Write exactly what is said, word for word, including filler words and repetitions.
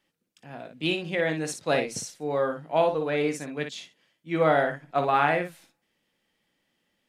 uh, being here in this place, for all the ways in which you are alive,